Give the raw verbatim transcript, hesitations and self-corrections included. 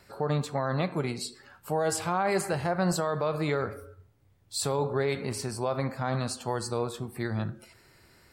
according to our iniquities. For as high as the heavens are above the earth, so great is his loving kindness towards those who fear him.